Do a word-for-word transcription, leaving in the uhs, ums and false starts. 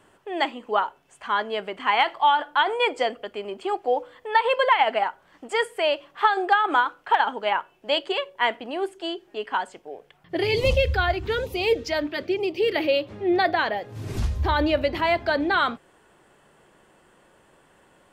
नहीं हुआ। स्थानीय विधायक और अन्य जनप्रतिनिधियों को नहीं बुलाया गया, जिससे हंगामा खड़ा हो गया। देखिए एमपी न्यूज की ये खास रिपोर्ट। रेलवे के कार्यक्रम से जनप्रतिनिधि रहे नदारद। स्थानीय विधायक का नाम